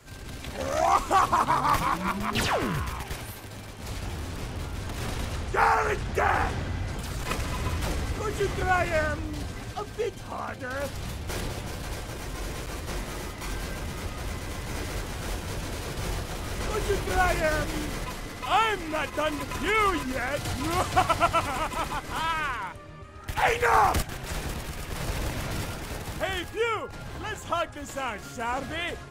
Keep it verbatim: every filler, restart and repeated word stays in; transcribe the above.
You're dead! Could you try um, a bit harder? Could you try um, I'm not done with you yet! Enough! Hey, Pew! Let's hug this out, shall we?